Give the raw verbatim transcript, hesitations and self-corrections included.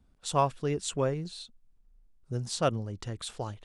Softly it sways, then suddenly takes flight.